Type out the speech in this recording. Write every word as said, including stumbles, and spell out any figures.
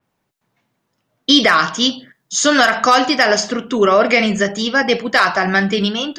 I dati sono raccolti dalla struttura organizzativa deputata al mantenimento